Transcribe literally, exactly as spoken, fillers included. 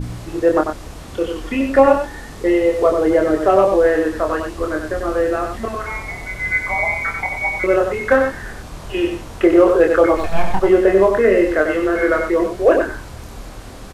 de mantenimiento de su finca. Eh, cuando ella no estaba, pues él estaba allí con el tema de la de la finca, y que yo, eh, como yo tengo que, que había una relación buena.